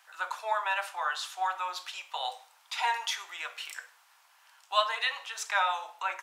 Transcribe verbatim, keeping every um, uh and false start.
the core metaphors for those people tend to reappear. Well, they didn't just go, like,